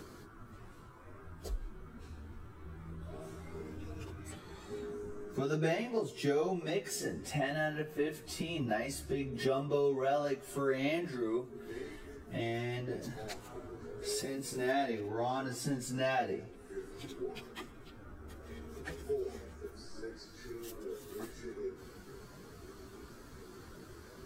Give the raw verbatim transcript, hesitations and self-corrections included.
For the Bengals, Joe Mixon, ten out of fifteen. Nice big jumbo relic for Andrew. And Cincinnati, we're on to Cincinnati.